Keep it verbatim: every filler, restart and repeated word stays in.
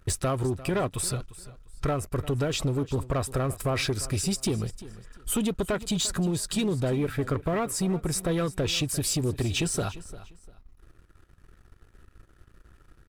и Ставру Кератуса. Транспорт удачно выплыл в пространство Аширской системы. Судя по тактическому эскину, до верфи корпорации ему предстояло тащиться всего три часа.